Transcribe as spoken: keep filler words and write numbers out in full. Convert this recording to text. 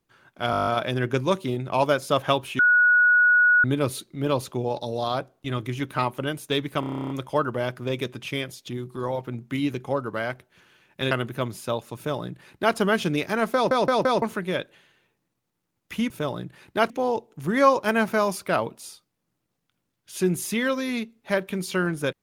uh, and they're good looking, all that stuff helps you middle middle school a lot. You know, gives you confidence. They become the quarterback. They get the chance to grow up and be the quarterback, and it kind of becomes self-fulfilling. Not to mention the N F L. Don't forget, people filling. Not people, real N F L scouts sincerely had concerns that